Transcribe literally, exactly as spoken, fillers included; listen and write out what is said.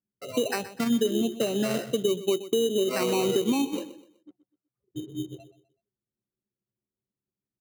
Et afin de nous permettre de voter les amendements,